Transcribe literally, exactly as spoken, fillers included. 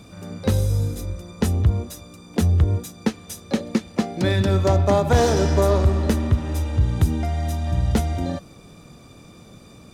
Mais ne va pas vers le port.